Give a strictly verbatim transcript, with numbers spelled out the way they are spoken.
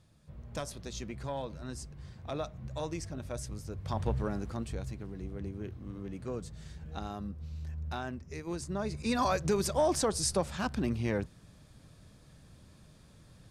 That's what they should be called. And it's a lot, all these kind of festivals that pop up around the country, I think are really, really, really, really good. Um, and it was nice, you know, there was all sorts of stuff happening here.